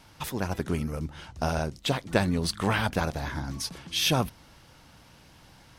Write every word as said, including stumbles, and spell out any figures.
shuffled out of the green room. Uh, Jack Daniels grabbed out of their hands, shoved